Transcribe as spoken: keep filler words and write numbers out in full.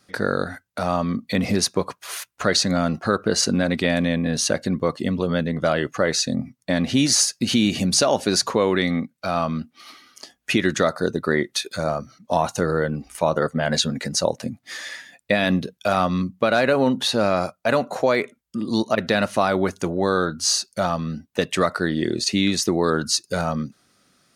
um, in his book, Pricing on Purpose, and then again in his second book, Implementing Value Pricing. And he's he himself is quoting um, Peter Drucker, the great uh, author and father of management consulting. And um, but I don't uh, I don't quite identify with the words um, that Drucker used. He used the words um,